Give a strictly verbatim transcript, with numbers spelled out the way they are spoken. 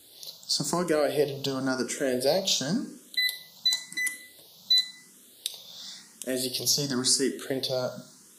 So if I go ahead and do another transaction, as you can see, the receipt printer